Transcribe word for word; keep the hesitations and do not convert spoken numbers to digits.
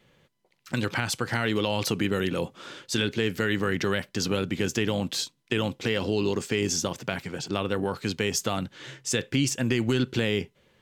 and their pass per carry will also be very low. So they'll play very, very direct as well, because they don't they don't play a whole load of phases off the back of it. A lot of their work is based on set piece, and they will play